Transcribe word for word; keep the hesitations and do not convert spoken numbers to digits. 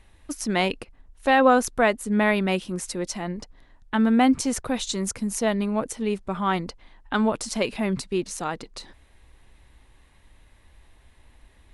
to make, farewell spreads and merrymakings to attend, and momentous questions concerning what to leave behind and what to take home to be decided.